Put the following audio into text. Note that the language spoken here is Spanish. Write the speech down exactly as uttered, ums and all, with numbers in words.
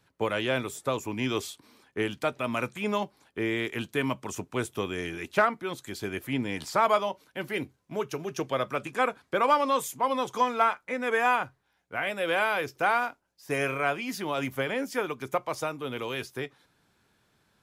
por allá en los Estados Unidos el Tata Martino, eh, el tema por supuesto de, de Champions que se define el sábado, en fin, mucho, mucho para platicar, pero vámonos, vámonos con la N B A. La N B A está cerradísimo, a diferencia de lo que está pasando en el oeste.